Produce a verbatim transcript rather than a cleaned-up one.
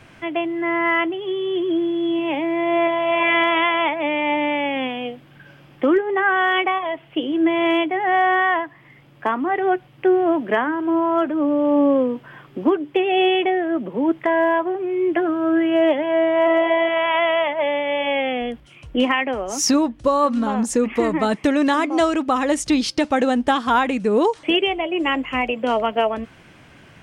ತುಳುನಾಡ ಸೀಮೆಡ ಕಮರೊಟ್ಟು ಗ್ರಾಮೋಡು ಗುಡ್ಡೇಡು ಭೂತ ಉಂಡು. ಈ ಹಾಡು ಸೂಪರ್ ಮ್ಯಾಮ್, ಸೂಪರ್. ತುಳುನಾಡಿನವರು ಬಹಳಷ್ಟು ಇಷ್ಟಪಡುವಂತ ಹಾಡಿದು. ಸೀರಿಯಲ್ ಅಲ್ಲಿ ನಾನು ಹಾಡಿದ್ದು ಅವಾಗ ಒಂದು